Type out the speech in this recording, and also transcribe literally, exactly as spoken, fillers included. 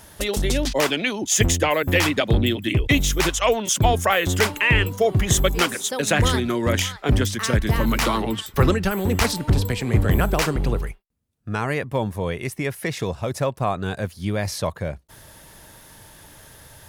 Meal deal or the new six dollar Daily Double Meal Deal. Each with its own small fries, drink, and four-piece McNuggets. So There's actually no rush. I'm just excited for McDonald's. For a limited time only, prices and participation may vary. Not valid for McDelivery. Marriott Bonvoy is the official hotel partner of U S Soccer.